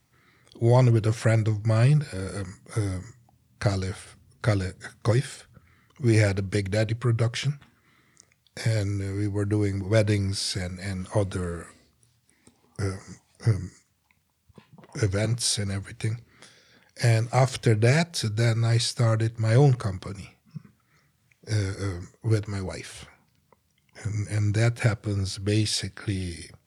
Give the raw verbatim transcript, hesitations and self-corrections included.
one with a friend of mine, uh, uh, Khalif, Khalif Koif. We had a Big Daddy production, and uh, we were doing weddings and, and other um, um, events and everything. And after that, then I started my own company uh, uh, with my wife. And, and that happens basically